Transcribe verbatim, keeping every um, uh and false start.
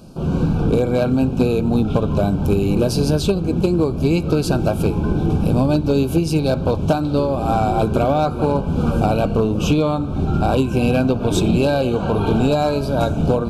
Es realmente muy importante y la sensación que tengo es que esto es Santa Fe. En momentos difíciles apostando a, al trabajo, a la producción, a ir generando posibilidades y oportunidades, a coordinar